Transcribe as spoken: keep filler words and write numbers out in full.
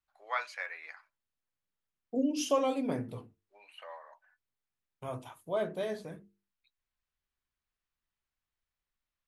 ¿Cuál sería? Un solo alimento. Un solo. No, está fuerte ese.